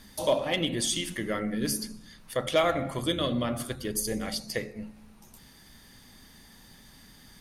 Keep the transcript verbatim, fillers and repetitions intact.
Hausbau einiges schiefgegangen ist, verklagen Corinna und Manfred jetzt den Architekten.